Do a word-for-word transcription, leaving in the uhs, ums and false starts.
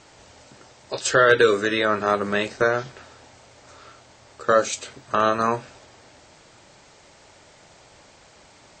I'll try to do a video on how to make that. Crushed mono.